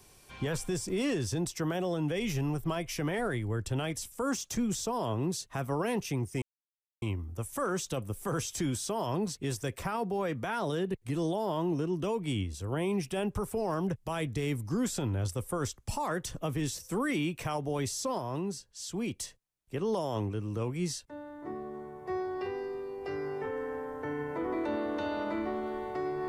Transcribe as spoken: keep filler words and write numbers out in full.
Yes, this is Instrumental Invasion with Mike Shamari, where tonight's first two songs have a ranching theme. The first of the first two songs is the cowboy ballad Get Along Little Dogies, arranged and performed by Dave Grusin as the first part of his three cowboy songs, Sweet. Get along, little dogies.